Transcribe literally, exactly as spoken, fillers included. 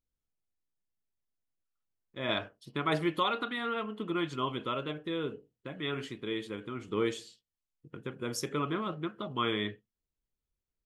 É, se tem mais Vitória também não é muito grande, não. Vitória deve ter até menos que três, deve ter uns dois. Deve, ter- deve ser pelo mesmo, mesmo tamanho aí.